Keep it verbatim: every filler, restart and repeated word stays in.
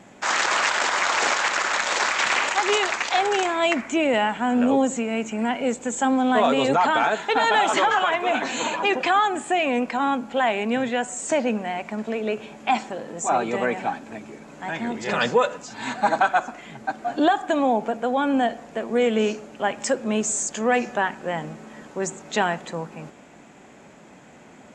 Have you any idea how no. nauseating that is to someone like well, me who can't... Bad. No, no, someone like me who can't sing and can't play, and you're just sitting there completely effortlessly. Well, you're very it. kind, thank you. I thank can't you. Just... Kind words. Loved them all, but the one that, that really, like, took me straight back then was Jive Talking.